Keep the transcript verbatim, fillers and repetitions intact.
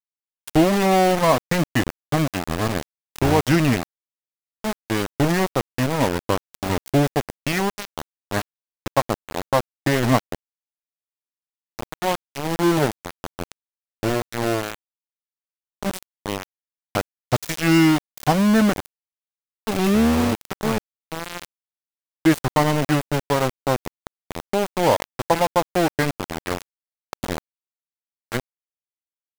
創業がせんきゅうひゃくさんじゅうななねん、しょうわじゅうにねん、えー、創業者っていうのが私の曽祖父、ひいおじいさんですね。私たちが渡っています。それはじゅうねんですね。創業、はちじゅうさんねんめです。えー、で、魚の業界からスタート。当初は、二俣商店という